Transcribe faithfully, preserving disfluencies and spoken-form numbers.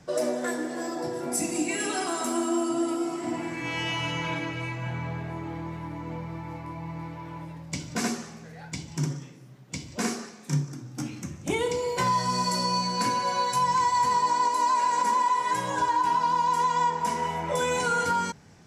To you.